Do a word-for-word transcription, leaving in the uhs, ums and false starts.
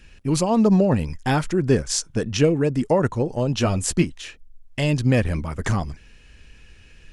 It was on the morning after this that Joe read the article on John's speech and met him by the common.